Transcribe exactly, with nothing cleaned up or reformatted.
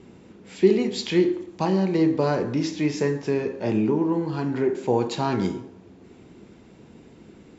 Phillip Street Paya Lebar Districentre and Lorong one hundred four Changi